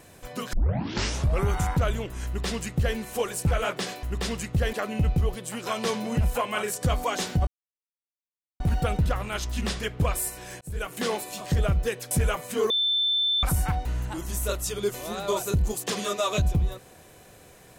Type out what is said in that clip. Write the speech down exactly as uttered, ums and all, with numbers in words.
De... La loi du talion ne conduit qu'à une folle escalade, ne conduit qu'à une car nul ne peut réduire un homme ou une femme à l'esclavage. Un putain de carnage qui nous dépasse. C'est la violence qui crée la dette, c'est la violence. Le vice attire les foules dans cette course que rien n'arrête.